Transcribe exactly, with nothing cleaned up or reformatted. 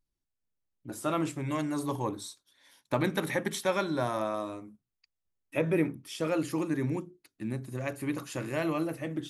بس انا مش من نوع الناس ده خالص. طب انت بتحب تشتغل آه، تحب ريم- تشتغل شغل ريموت ان انت تبقى قاعد في بيتك شغال، ولا تحب